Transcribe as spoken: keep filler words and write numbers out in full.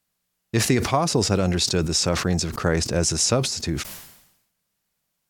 If the apostles had understood the sufferings of Christ as a substitute,